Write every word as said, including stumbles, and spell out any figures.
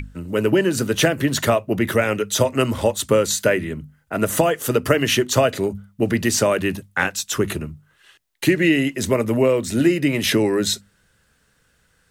when the winners of the Champions Cup will be crowned at Tottenham Hotspur Stadium, and the fight for the Premiership title will be decided at Twickenham. Q B E is one of the world's leading insurers.